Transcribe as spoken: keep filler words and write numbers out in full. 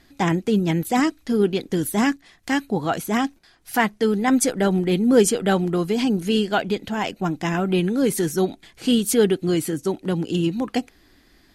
tán tin nhắn rác, thư điện tử rác, các cuộc gọi rác. Phạt từ năm triệu đồng đến mười triệu đồng đối với hành vi gọi điện thoại quảng cáo đến người sử dụng khi chưa được người sử dụng đồng ý một cách